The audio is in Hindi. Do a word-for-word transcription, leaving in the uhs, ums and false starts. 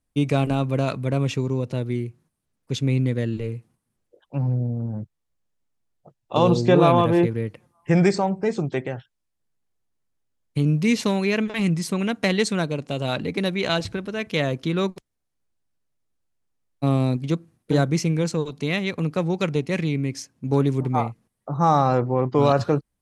ये गाना बड़ा बड़ा मशहूर हुआ था अभी कुछ महीने पहले। हम्म, तो और उसके वो है अलावा मेरा भी फेवरेट। हिंदी सॉन्ग नहीं सुनते क्या? हिंदी सॉन्ग यार, मैं हिंदी सॉन्ग ना पहले सुना करता था, लेकिन अभी आजकल पता क्या है कि लोग अ, जो पंजाबी सिंगर्स होते हैं ये उनका वो कर देते हैं रीमिक्स बॉलीवुड हाँ। में। हाँ वो तो हाँ, आजकल